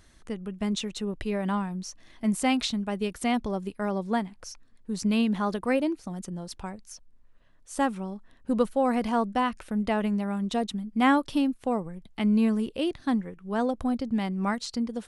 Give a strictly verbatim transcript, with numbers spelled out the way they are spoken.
that would venture to appear in arms, and sanctioned by the example of the Earl of Lennox, whose name held a great influence in those parts. Several, who before had held back from doubting their own judgment, now came forward, and nearly eight hundred well-appointed men marched into the